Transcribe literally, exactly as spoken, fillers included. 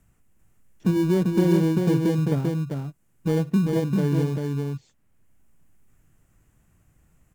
Si yo estoy en sesenta, por cincuenta y dos.